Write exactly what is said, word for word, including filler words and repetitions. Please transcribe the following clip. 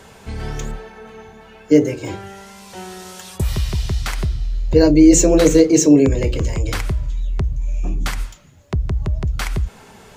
ये देखें। फिर अभी इस उंगली से इस उंगली में लेके जाएंगे।